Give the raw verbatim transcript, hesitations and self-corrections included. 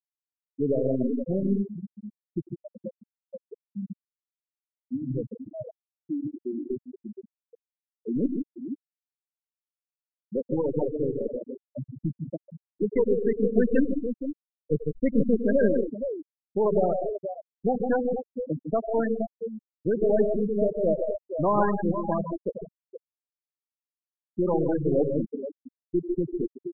di dalam pun ini betul betul itu second question it's a second question for about torture and suffering Revelation chapter nine to five six good old Revelation good scripture